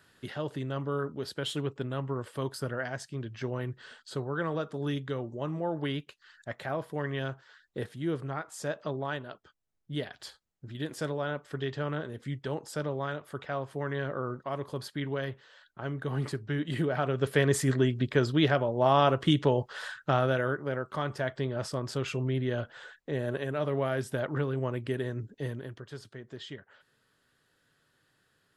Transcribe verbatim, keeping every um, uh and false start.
a healthy number, especially with the number of folks that are asking to join. So we're going to let the league go one more week at California. If you have not set a lineup yet, if you didn't set a lineup for Daytona, and if you don't set a lineup for California or Auto Club Speedway, I'm going to boot you out of the fantasy league, because we have a lot of people uh, that are that are contacting us on social media and and otherwise that really want to get in and, and participate this year.